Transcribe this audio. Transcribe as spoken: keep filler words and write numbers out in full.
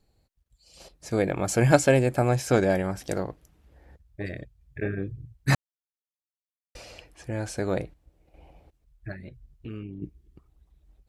すごいね。まあ、それはそれで楽しそうではありますけど。ね、うん。それはすごい。はい。うん。